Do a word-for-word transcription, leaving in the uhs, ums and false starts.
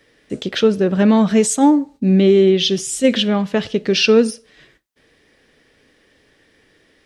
C'est quelque chose de vraiment récent, mais je sais que je vais en faire quelque chose